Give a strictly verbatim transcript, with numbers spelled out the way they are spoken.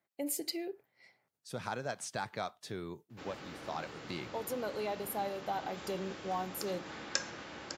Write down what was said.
institute. So how did that stack up to what you thought it would be? Ultimately, I decided that I didn't want to